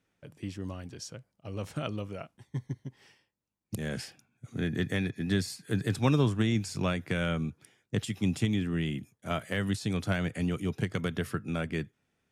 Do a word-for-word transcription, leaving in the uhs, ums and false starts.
these reminders. So I love I love that. Yes, it, it, and it just it, it's one of those reads like um, that you continue to read uh, every single time, and you'll you'll pick up a different nugget